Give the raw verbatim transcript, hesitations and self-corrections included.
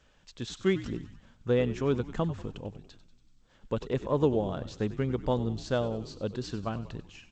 Discreetly they enjoy the comfort of it, but if otherwise they bring upon themselves a disadvantage.